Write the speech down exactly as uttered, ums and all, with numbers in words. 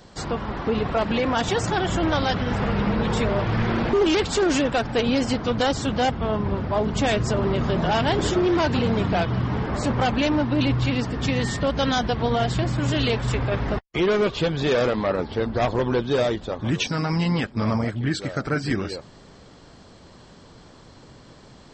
Что были проблемы, а сейчас хорошо наладилось, вроде бы ничего. Легче уже как-то ездить туда-сюда, получается у них это. А раньше не могли никак. Все проблемы были, через, через что-то надо было, а сейчас уже легче как-то. Лично на мне нет, но на моих близких отразилось.